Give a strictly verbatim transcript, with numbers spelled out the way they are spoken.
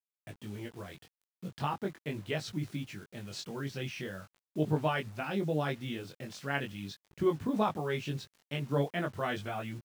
at doing it right. The topic and guests we feature and the stories they share will provide valuable ideas and strategies to improve operations and grow enterprise value